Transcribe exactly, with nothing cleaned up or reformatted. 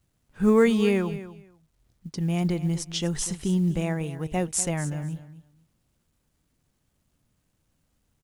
Who are you? Demanded Miss Josephine Barry without ceremony.